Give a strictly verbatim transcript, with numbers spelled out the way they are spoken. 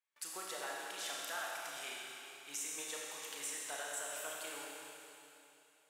को जलाने की क्षमता रखती है। इसी में जब कुछ गैसें तरल सल्फर के रूप